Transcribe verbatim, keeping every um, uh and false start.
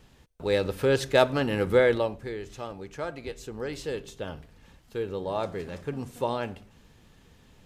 We are the first government in a very long period of time. We tried to get some research done through the library. They couldn't find